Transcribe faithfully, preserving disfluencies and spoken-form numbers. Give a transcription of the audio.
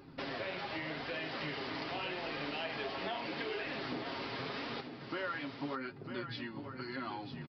Thank you, thank you. Finally, tonight is come to an end. Very important Very that you, important you know. That you